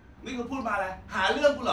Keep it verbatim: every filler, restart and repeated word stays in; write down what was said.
นี่เขาพูดมาอะไรหาเรื่องกูเหรอ